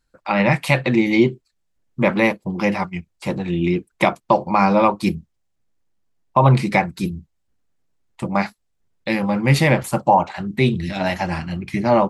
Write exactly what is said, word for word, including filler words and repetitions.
อะไรนะแคทแอนด์ลิลิแบบแรกผมเคยทำอยู่แคทแอนด์ลิลิกับตกมาแล้วเรากินเพราะมันคือการกินถูกไหมเออมันไม่ใช่แบบสปอร์ตฮันติ n งหรืออะไรขนาดนั้นคือถ้าเรา